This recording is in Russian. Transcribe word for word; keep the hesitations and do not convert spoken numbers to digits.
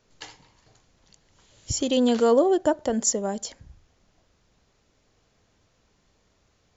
сиреноголовый как танцевать